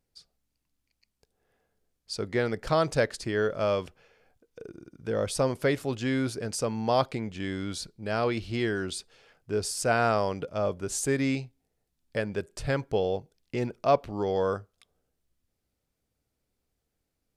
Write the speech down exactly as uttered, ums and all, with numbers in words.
So again, in the context here of uh, there are some faithful Jews and some mocking Jews, now he hears the sound of the city and the temple in uproar